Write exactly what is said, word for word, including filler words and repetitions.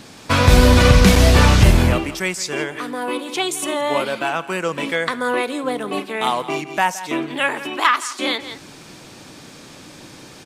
I'll be Tracer. I'm already Tracer. What about Widowmaker? I'm already Widowmaker. I'll be Bastion. Nerf Bastion.